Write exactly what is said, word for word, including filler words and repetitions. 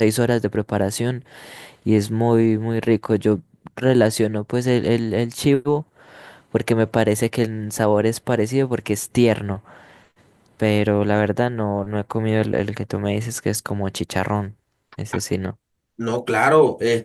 seis horas de preparación y es muy, muy rico. Yo relaciono pues el, el, el chivo porque me parece que el sabor es parecido porque es tierno, pero la verdad no, no he comido el, el que tú me dices que es como chicharrón. Ese sí no. No, claro,